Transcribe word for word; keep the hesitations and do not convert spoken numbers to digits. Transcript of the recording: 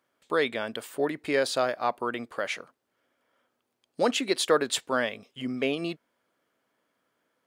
spray gun to forty P S I operating pressure. Once you get started spraying, you may need